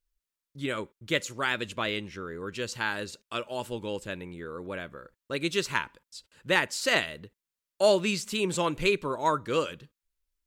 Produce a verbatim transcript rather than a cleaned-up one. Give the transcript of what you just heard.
you know, gets ravaged by injury or just has an awful goaltending year or whatever. Like, it just happens. That said, all these teams on paper are good.